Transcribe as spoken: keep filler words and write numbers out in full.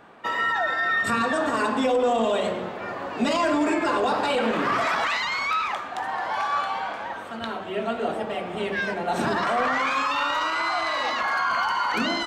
ถามคำถามเดียวเลยแม่รู้หรือเปล่าว่าเป็นขนาดนี้ก็เหลือแค่แบงค์เทนแค่นั้นแหละ